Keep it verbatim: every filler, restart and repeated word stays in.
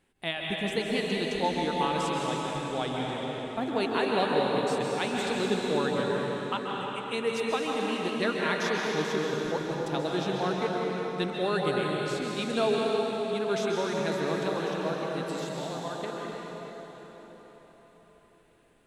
And because they can't do the twelve-year odyssey like B Y U did. By the way, I love Livingston. I used to live in Oregon. I, and it's funny to me that they're actually closer to the Portland television market than Oregon is. Even though University of Oregon has their own television market, it's a smaller market.